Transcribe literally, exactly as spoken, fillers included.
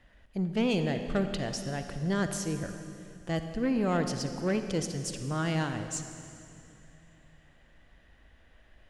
In vain I protest that I could not see her. That three yards is a great distance to my eyes.